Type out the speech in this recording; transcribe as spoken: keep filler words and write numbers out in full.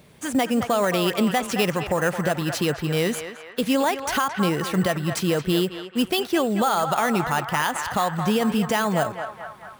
This is Megan Cloherty, investigative reporter for W T O P News. If you like top news from W T O P, we think you'll love our new podcast called the D M V Download.